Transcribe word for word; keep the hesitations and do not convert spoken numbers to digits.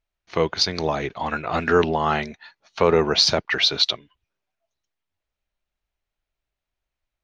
focusing light on an underlying photoreceptor system.